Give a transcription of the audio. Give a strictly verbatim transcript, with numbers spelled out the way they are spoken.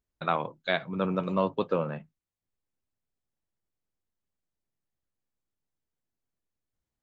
tahu, kayak benar-benar nol putul nih.